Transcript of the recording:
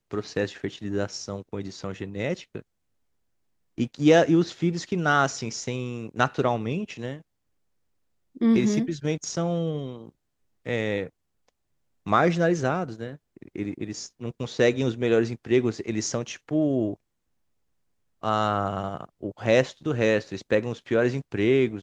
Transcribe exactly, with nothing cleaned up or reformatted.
processo de fertilização com edição genética, e que a, e os filhos que nascem sem naturalmente, né? Uhum. Eles simplesmente são é, marginalizados, né? Eles, eles não conseguem os melhores empregos, eles são tipo a, o resto do resto, eles pegam os piores empregos,